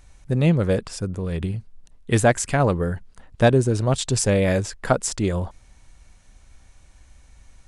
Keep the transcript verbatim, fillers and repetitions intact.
"The name of it," said the lady, "is Excalibur. That is as much to say as cut steel."